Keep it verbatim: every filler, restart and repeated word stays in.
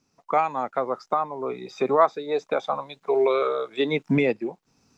Cana Kazahstanului. Serioasă este așa numitul venit mediu,